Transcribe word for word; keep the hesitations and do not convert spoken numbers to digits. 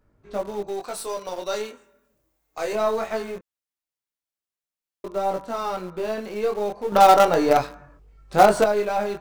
tabuugu ka soo noqday ayaa waxay daartaan been iyagoo ku dhaaranaya taasa ilaahay